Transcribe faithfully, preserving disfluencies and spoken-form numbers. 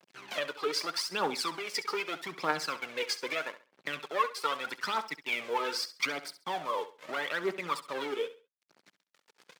and the place looks snowy. So basically, the two plans have been mixed together. And Orc Zone in the classic game was Dredge's homeworld, where everything was polluted.